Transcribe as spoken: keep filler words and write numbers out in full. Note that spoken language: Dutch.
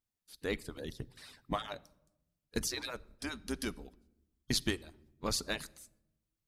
vertekend een beetje. Maar het is inderdaad de, de dubbel. Is binnen. Was echt